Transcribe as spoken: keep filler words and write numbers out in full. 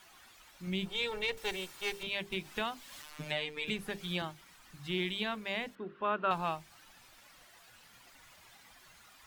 मिगी उ'नें तरीके दियां टिकटां नेईं मिली सकियां जेह्ड़ियां में तुप्पा दा हा।